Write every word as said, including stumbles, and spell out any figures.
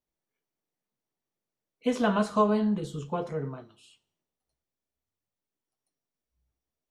Es la más joven de sus cuatro hermanos.